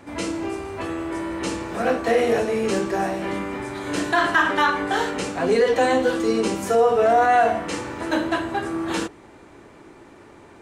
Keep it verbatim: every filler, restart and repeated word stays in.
Guardate a little time. A little time to think it's over.